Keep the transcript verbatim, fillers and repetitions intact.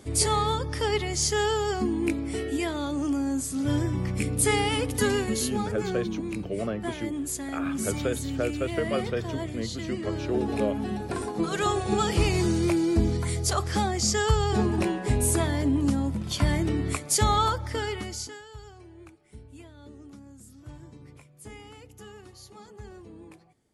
Çok karışım, yalnızlık, tek düşmanım. halvtreds tusind kroner inklusiv. Ah, halvtreds til femoghalvtreds tusind inklusiv pension og... Nurum vahim, çok aşığım, sen yokken çok karışım, yalnızlık, tek düşmanım.